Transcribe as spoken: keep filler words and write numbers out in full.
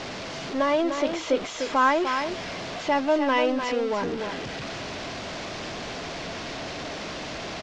nine six six five seven nine two one.